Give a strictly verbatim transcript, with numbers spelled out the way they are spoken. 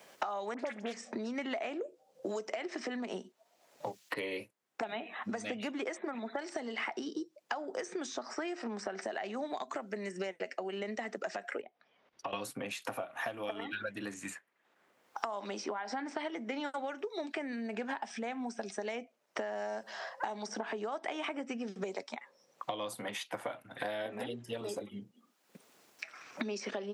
اه وانت تجيب مين اللي قاله واتقال في فيلم ايه. اوكي تمام، بس تجيب لي اسم المسلسل الحقيقي او اسم الشخصيه في المسلسل، ايهم اقرب بالنسبه لك او اللي انت هتبقى فاكره يعني. خلاص ماشي اتفقنا. حلوه اللعبه دي لذيذه. اه ماشي. وعلشان نسهل الدنيا برضو ممكن نجيبها افلام مسلسلات آه مسرحيات اي حاجه تيجي في بالك يعني. خلاص ماشي اتفقنا. آه انت يلا سلمي. ماشي خليني